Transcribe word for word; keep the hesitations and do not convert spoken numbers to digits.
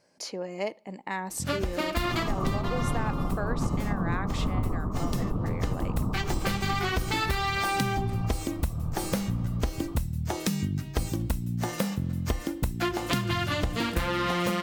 to it and ask you, you know, what was that first interaction or moment where you're like,